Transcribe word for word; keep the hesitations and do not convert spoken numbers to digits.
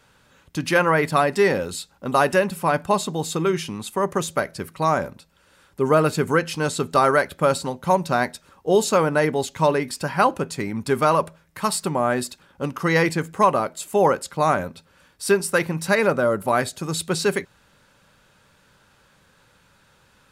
to generate ideas and identify possible solutions for a prospective client. The relative richness of direct personal contact also enables colleagues to help a team develop customized and creative products for its client, since they can tailor their advice to the specific